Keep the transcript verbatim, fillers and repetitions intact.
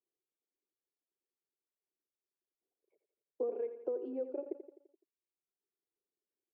Correcto, y yo creo que